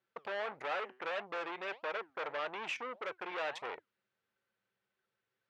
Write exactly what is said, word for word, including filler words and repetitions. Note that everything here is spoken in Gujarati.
ડ્રાઈડ ક્રેનબેરીને પરત કરવાની શું પ્રક્રિયા છે?